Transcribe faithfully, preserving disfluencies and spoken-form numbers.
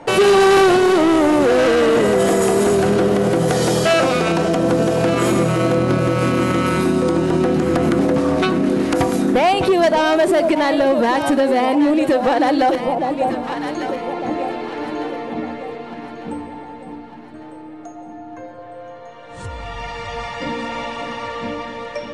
Thank you በጣም አመሰግናለሁ። Back to the band ሙኒት እባላለሁ።